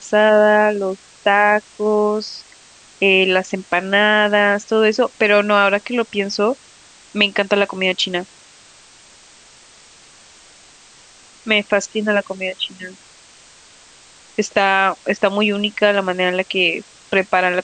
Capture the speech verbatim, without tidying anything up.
asada, los tacos, eh, las empanadas, todo eso, pero no, ahora que lo pienso, me encanta la comida china. Me fascina la comida china. Está, está muy única la manera en la que preparan la